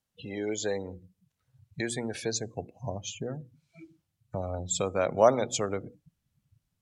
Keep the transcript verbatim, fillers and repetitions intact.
using using the physical posture uh, so that one, it sort of